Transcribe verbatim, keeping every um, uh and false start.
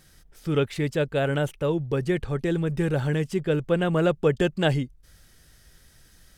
सुरक्षेच्या कारणास्तव बजेट हॉटेलमध्ये राहण्याची कल्पना मला पटत नाही.